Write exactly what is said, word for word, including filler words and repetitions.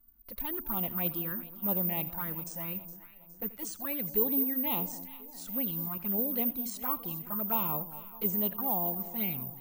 "Depend upon it, my dear," Mother Magpie would say, "that this way of building your nest, swinging like an old empty stocking from a bough, isn't at all the thing."